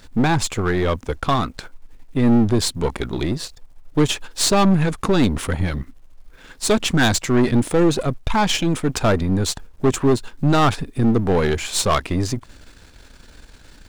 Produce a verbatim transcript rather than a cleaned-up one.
mastery of the cant, in this book at least, which some have claimed for him. Such mastery infers a passion for tidiness which was not in the boyish Saki's.